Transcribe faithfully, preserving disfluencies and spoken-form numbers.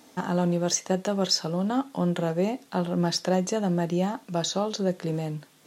A la Universitat de Barcelona, on rebé el mestratge de Marià Bassols de Climent.